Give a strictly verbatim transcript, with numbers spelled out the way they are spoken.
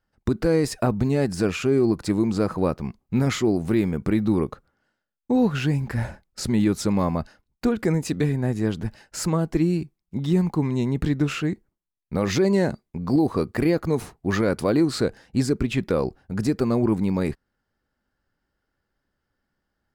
Пытаясь обнять за шею локтевым захватом. Нашел время, придурок. «Ох, Женька», — смеется мама, — «только на тебя и надежда. Смотри, Генку мне не придуши». Но Женя, глухо крякнув, уже отвалился и запричитал, где-то на уровне моих